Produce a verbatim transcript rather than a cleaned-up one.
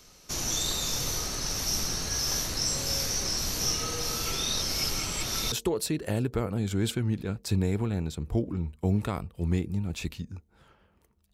Stort set alle børn og S O S-familier til nabolande som Polen, Ungarn, Rumænien og Tjekkiet.